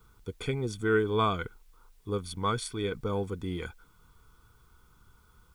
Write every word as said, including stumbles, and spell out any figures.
The king is very low, lives mostly at Belvedere.